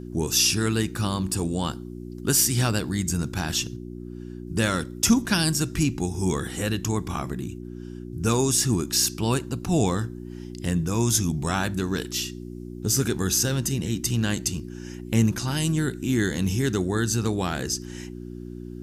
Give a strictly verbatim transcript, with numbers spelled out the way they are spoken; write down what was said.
will surely come to want. Let's see how that reads in the Passion. There are two kinds of people who are headed toward poverty: those who exploit the poor and those who bribe the rich. Let's look at verse seventeen, eighteen, nineteen. Incline your ear and hear the words of the wise,